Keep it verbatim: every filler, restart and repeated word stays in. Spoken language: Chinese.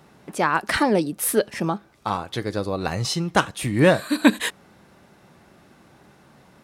家看了一次，是吗？啊，这个叫做兰心大剧院。